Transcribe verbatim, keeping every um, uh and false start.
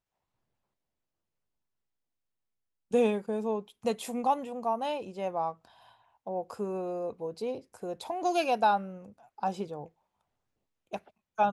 네. 그래서 근데 중간중간에 이제 막 어 그 뭐지? 그 천국의 계단 아시죠? 약간